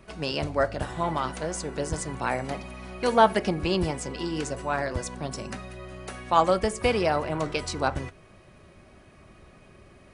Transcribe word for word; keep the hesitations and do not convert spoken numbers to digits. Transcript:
me and work at a home office or business environment, you'll love the convenience and ease of wireless printing. Follow this video and we'll get you up and